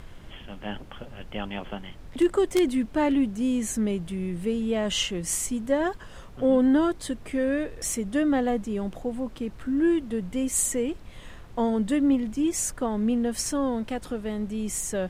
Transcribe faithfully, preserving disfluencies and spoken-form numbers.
ces vingt dernières années. Du côté du paludisme et du V I H sida, mmh. on note que ces deux maladies ont provoqué plus de décès en deux mille dix qu'en mille neuf cent quatre-vingt-dix.